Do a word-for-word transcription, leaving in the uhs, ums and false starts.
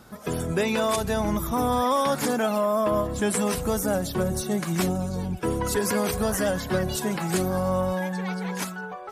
به یاد اون خاطره ها چه زود گذشت بچگیام، چه زود گذشت بچگیام.